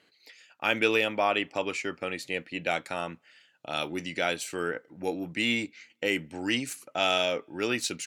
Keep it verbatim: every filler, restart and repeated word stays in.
I'm Billy Embody, publisher of Pony Stampede dot com, uh, with you guys for what will be a brief, uh, really subscribe.